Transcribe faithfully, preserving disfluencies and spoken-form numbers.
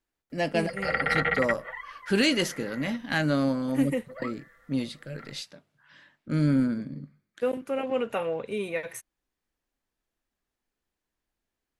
なかなかええちょっと古いですけどね、あの、面白いミュージカルでした。うん。ジョン・トラボルタもいい役